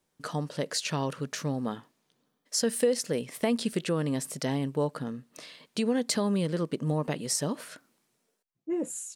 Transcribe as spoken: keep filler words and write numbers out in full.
complex childhood trauma. So firstly, thank you for joining us today and welcome. Do you want to tell me a little bit more about yourself? Yes,